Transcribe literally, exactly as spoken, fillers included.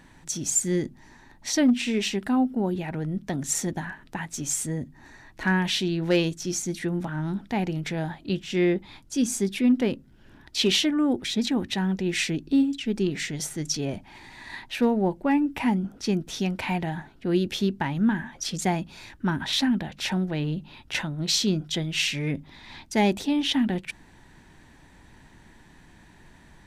祭司，甚至是高过亚伦等次的大祭司。他是一位祭司君王，带领着一支祭司军队。启示录十九章第十一至第十四节说，我观看见天开了，有一匹白马，骑在马上的称为诚信真实，在天上的